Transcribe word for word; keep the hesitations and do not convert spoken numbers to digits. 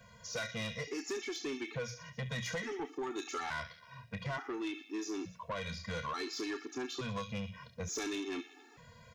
second. It's interesting because if they trade him before the draft, the cap relief isn't quite as good, right? So you're potentially looking at sending him